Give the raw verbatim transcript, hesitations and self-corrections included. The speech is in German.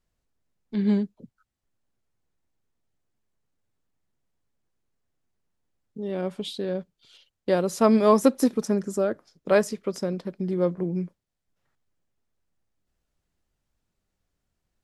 Mhm. Ja, verstehe. Ja, das haben auch siebzig Prozent gesagt. dreißig Prozent hätten lieber Blumen.